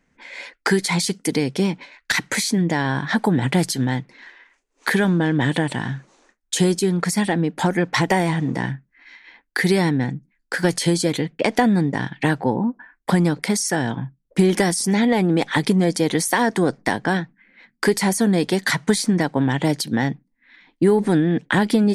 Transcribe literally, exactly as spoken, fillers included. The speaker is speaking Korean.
그 자식들에게 갚으신다 하고 말하지만 그런 말 말아라. 죄 지은 그 사람이 벌을 받아야 한다. 그래야만 그가 죄죄를 깨닫는다라고 번역했어요. 빌닷은 하나님이 악인의 죄를 쌓아두었다가 그 자손에게 갚으신다고 말하지만 욥은 악인이